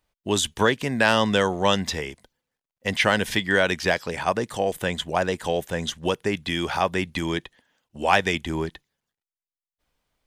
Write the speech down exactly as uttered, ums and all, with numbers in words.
was breaking down their run tape and trying to figure out exactly how they call things, why they call things, what they do, how they do it, why they do it.